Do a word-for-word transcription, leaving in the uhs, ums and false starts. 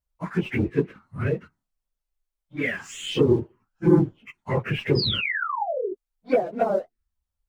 orchestrated, right? Yeah. So who orchestrated? Yeah, no.